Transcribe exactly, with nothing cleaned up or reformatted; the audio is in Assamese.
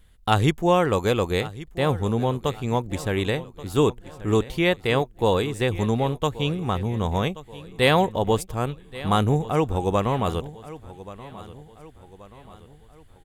আহি পোৱাৰ লগে লগে তেওঁ হনুমন্ত সিঙক বিচাৰিলে, য'ত ৰথীয়ে তেওঁক কয় যে হনুমন্ত সিং মানুহ নহয়, তেওঁৰ অৱস্থান মানুহ আৰু ভগৱানৰ মাজত।